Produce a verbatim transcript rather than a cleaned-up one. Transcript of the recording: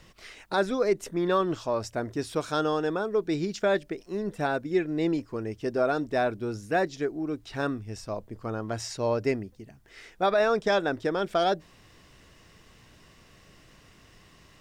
از او اطمینان خواستم که سخنان من رو به هیچ وجه به این تعبیر نمی‌کنه که دارم درد و زجر او رو کم حساب می‌کنم و ساده می‌گیرم و بیان کردم که من فقط